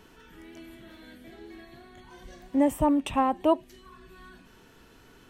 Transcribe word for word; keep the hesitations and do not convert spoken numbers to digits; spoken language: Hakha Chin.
Na sam ṭha tuk.